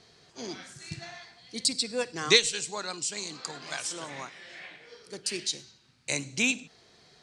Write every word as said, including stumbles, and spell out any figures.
Mm. You teach it good now. This is what I'm saying, co-pastor. Yes, Lord. Good teaching. And deep